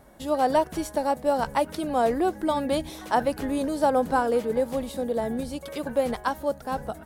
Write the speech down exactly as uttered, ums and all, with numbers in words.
Bonjour à l'artiste rappeur Hakim Le Plan B. Avec lui, nous allons parler de l'évolution de la musique urbaine Afro-Trap